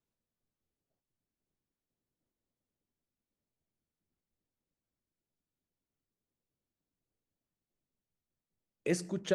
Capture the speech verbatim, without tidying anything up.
He escuchado